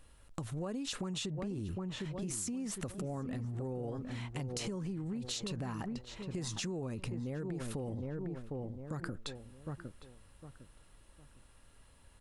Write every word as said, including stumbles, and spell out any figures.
of what each one should be. He sees the form and role, and till he reach to that, his joy can ne'er be full. Ruckert.